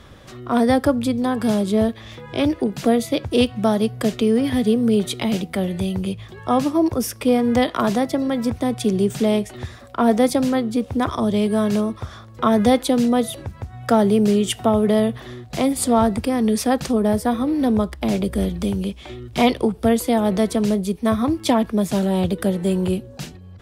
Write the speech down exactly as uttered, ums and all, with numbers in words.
आधा कप जितना गाजर एंड ऊपर से एक बारीक कटी हुई हरी मिर्च ऐड कर देंगे। अब हम उसके अंदर आधा चम्मच जितना चिली फ्लेक्स, आधा चम्मच जितना ओरेगानो, आधा चम्मच काली मिर्च पाउडर एंड स्वाद के अनुसार थोड़ा सा हम नमक ऐड कर देंगे एंड ऊपर से आधा चम्मच जितना हम चाट मसाला ऐड कर देंगे।